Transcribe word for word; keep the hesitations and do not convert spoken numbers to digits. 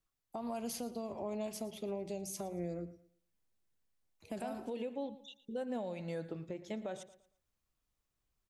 Ama ara sıra da oynarsam sorun olacağını sanmıyorum. Ha ben Kanka voleybol dışında ne oynuyordun peki? Başka?